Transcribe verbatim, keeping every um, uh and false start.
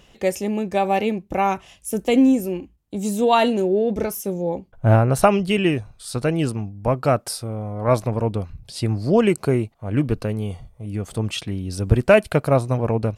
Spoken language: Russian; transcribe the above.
Если мы говорим про сатанизм, визуальный образ его. На самом деле сатанизм богат разного рода символикой. Любят они ее в том числе и изобретать как разного рода